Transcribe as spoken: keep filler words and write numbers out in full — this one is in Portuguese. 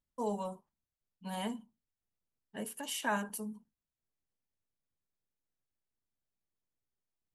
Boa, né? Aí fica chato.